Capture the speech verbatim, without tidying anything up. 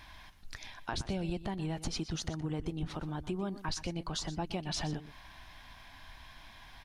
Aste horietan idatzi zituzten buletin informatiboen azkeneko zenbakian azaldu.